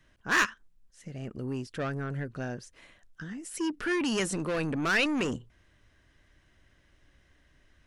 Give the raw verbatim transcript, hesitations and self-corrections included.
"Ah," said Aunt Louise, drawing on her gloves, "I see Prudy isn't going to mind me."